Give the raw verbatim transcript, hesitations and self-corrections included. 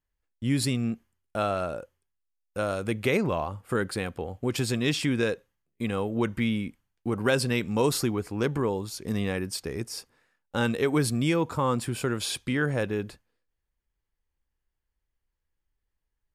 using uh, uh, the gay law, for example, which is an issue that, you know, would be would resonate mostly with liberals in the United States. And it was neocons who sort of spearheaded